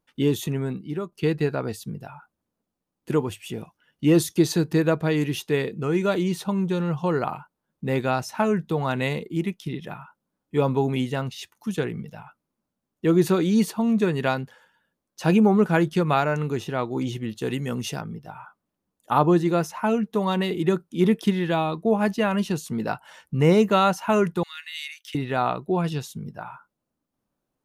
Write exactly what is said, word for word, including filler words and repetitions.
예수님은 이렇게 대답했습니다. 들어보십시오. 예수께서 대답하여 이르시되 너희가 이 성전을 헐라 내가 사흘 동안에 일으키리라. 요한복음 이 장 십구 절입니다. 여기서 이 성전이란 자기 몸을 가리켜 말하는 것이라고 이십일 절이 명시합니다. 아버지가 사흘 동안에 일으키리라고 하지 않으셨습니다. 내가 사흘 동안에 일으키리라고 하셨습니다.